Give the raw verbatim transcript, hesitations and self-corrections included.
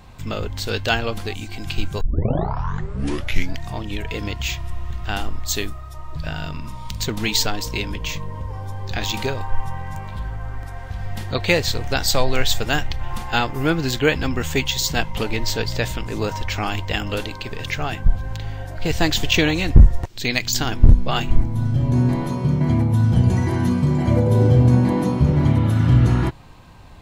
mode, so a dialogue that you can keep up working on your image um, to um, to resize the image as you go. Okay, so that's all there is for that. Uh, remember, there's a great number of features to that plugin, so it's definitely worth a try. Download it, give it a try. Okay, thanks for tuning in. See you next time. Bye.